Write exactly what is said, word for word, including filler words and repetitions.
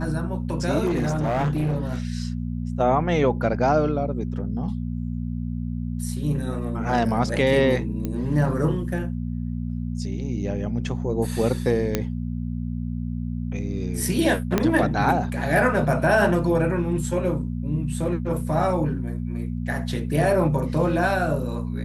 hayamos tocado, sí, y le damos un tiro más. Estaba medio cargado el árbitro, ¿no? Sí, no, no. Además no, que... que una bronca. Sí, había mucho juego fuerte. Eh, sí, a mí me, me cagaron a patada, no cobraron un solo, un solo foul, me, me cachetearon por todos lados.